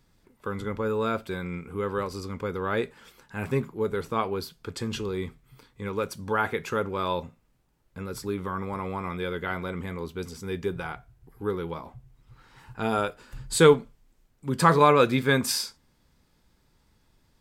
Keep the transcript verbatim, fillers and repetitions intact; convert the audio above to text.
Vern's going to play the left, and whoever else is going to play the right. And I think what their thought was potentially, you know, let's bracket Treadwell and let's leave Vern one-on-one on the other guy and let him handle his business. And they did that really well. Uh, so we talked a lot about defense.